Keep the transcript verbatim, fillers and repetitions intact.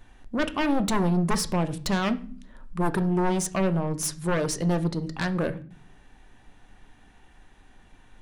"What are you doing in this part of town?" broke in Louise Arnold's voice in evident anger.